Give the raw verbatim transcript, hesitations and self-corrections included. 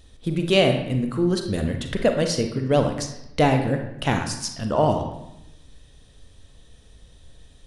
He began, in the coolest manner, to pick up my sacred relics, dagger, casts, and all.